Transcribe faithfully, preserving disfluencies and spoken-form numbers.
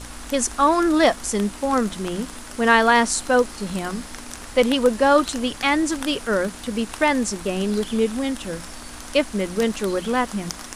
His own lips informed me, when I last spoke to him, that he would go to the ends of the earth to be friends again with Midwinter, if Midwinter would let him.